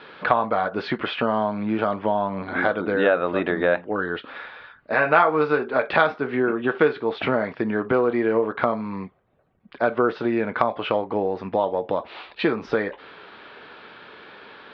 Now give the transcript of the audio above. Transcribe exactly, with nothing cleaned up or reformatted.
combat. The super strong Yuuzhan Vong, head of their yeah, the leader guy. warriors. And that was a, a test of your, your physical strength and your ability to overcome adversity and accomplish all goals and blah, blah, blah. She doesn't say it.